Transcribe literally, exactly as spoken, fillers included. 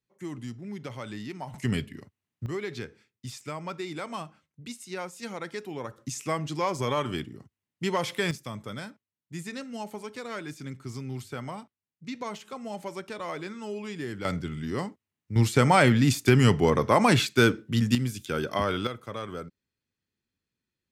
gördüğü bu müdahaleyi mahkum ediyor. Böylece İslam'a değil ama bir siyasi hareket olarak İslamcılığa zarar veriyor. Bir başka enstantane, dizinin muhafazakar ailesinin kızı Nursema, bir başka muhafazakar ailenin oğluyla evlendiriliyor. Nursema evli istemiyor bu arada ama işte bildiğimiz hikaye, aileler karar vermiş.